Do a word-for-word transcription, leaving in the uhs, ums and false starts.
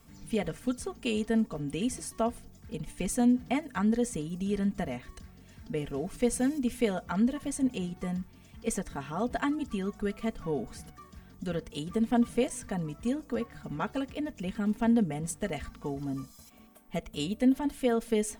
Via de voedselketen komt deze stof in vissen en andere zeedieren terecht. Bij roofvissen die veel andere vissen eten, is het gehalte aan methylkwik het hoogst. Door het eten van vis kan methylkwik gemakkelijk in het lichaam van de mens terechtkomen. Het eten van veel vis